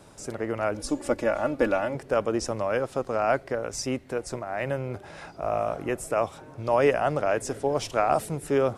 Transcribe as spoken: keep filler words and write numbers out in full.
was den regionalen Zugverkehr anbelangt. Aber dieser neue Vertrag äh, sieht äh, zum einen äh, jetzt auch neue Anreize vor, Strafen für